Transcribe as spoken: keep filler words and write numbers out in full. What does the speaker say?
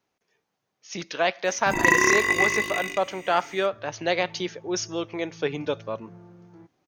Sie trägt deshalb eine sehr große Verantwortung dafür, dass negative Auswirkungen verhindert werden.